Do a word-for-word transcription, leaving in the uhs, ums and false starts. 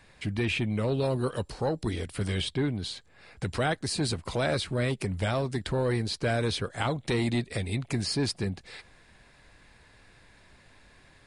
tradition no longer appropriate for their students. The practices of class rank and valedictorian status are outdated and inconsistent